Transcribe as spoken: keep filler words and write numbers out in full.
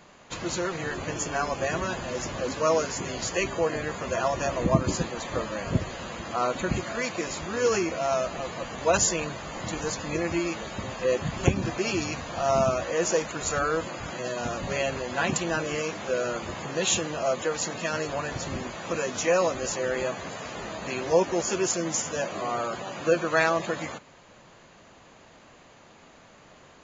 Preserve here in Pinson, Alabama, as, as well as the state coordinator for the Alabama Water Sickness Program. Uh, Turkey Creek is really uh, a, a blessing to this community. It came to be uh, as a preserve uh, when in nineteen ninety-eight the Commission of Jefferson County wanted to put a jail in this area. The local citizens that are lived around Turkey Creek